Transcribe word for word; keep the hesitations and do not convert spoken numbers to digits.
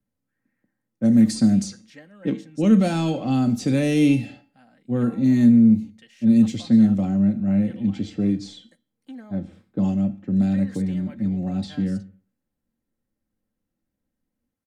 That makes sense. Yeah, what about um, today? We're in an interesting environment, right? Interest rates have gone up dramatically in, in the last year.